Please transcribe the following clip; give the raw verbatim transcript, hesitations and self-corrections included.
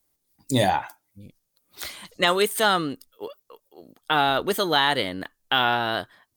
Yeah. Now with um, uh, with Aladdin, uh